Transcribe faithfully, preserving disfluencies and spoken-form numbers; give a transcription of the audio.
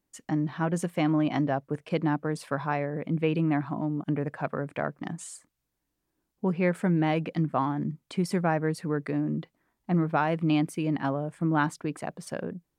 And how does a family end up with kidnappers for hire invading their home under the cover of darkness? We'll hear from Meg and Vaughn, two survivors who were gooned, and revive Nancy and Ella from last week's episode,